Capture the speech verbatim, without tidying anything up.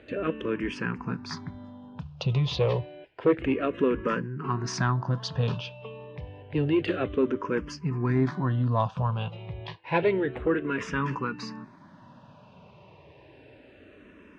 to upload your sound clips. To do so, click the Upload button on the Sound Clips page. You'll need to upload the clips in WAV or U L A W format. Having recorded my sound clips,